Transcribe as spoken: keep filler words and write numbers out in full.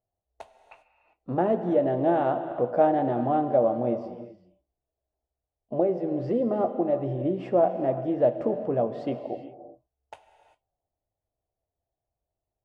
Maji yanang'aa kutokana na mwanga wa mwezi. Mwezi mzima unadhihirishwa na giza tupu la usiku.